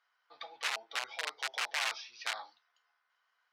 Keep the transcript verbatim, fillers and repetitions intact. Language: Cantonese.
東頭對開嗰個巴士站